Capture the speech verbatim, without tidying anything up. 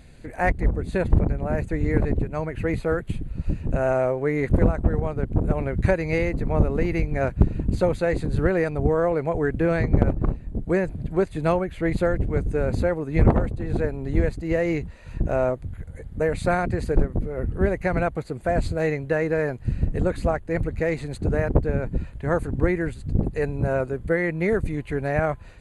Active participant in the last three years in genomics research. Uh, we feel like we're one of the on the cutting edge and one of the leading uh, associations really in the world in what we're doing uh, with with genomics research with uh, several of the universities and the U S D A. Uh, there are scientists that are really coming up with some fascinating data, and it looks like the implications to that uh, to Hereford breeders in uh, the very near future now